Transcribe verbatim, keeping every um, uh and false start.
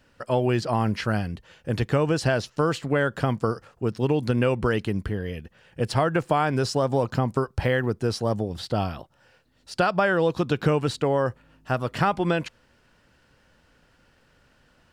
always on trend, and Tecovas has first wear comfort with little to no break-in period. It's hard to find this level of comfort paired with this level of style. Stop by your local Tecovas store, have a complimentary